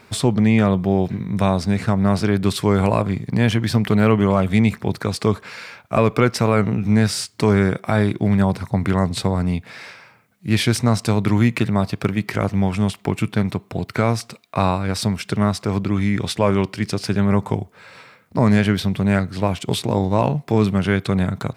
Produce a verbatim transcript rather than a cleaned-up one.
osobný, alebo vás nechám nazrieť do svojej hlavy. Nie, že by som to nerobil aj v iných podcastoch, ale predsa len dnes to je aj u mňa o takom bilancovaní. Je šestnásteho druhého keď máte prvýkrát možnosť počuť tento podcast a ja som štrnásteho druhého oslavil tridsaťsedem rokov. No nie, že by som to nejak zvlášť oslavoval, povedzme, že je to nejaká